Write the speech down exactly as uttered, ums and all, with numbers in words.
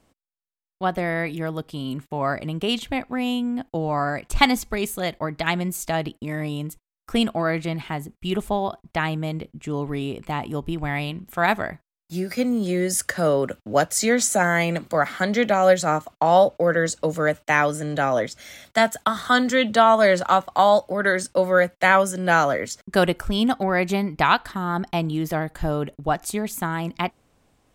Whether you're looking for an engagement ring or tennis bracelet or diamond stud earrings, Clean Origin has beautiful diamond jewelry that you'll be wearing forever. You can use code What's Your Sign for one hundred dollars off all orders over one thousand dollars. That's one hundred dollars off all orders over one thousand dollars. Go to clean origin dot com and use our code What's Your Sign at